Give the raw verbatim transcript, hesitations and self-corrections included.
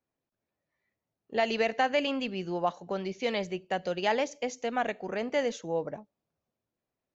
La libertad del individuo bajo condiciones dictatoriales es tema recurrente de su obra.